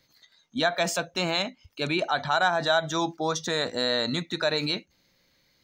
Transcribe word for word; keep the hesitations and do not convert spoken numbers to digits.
या कह सकते हैं कि अभी अठारह हज़ार जो पोस्ट नियुक्त करेंगे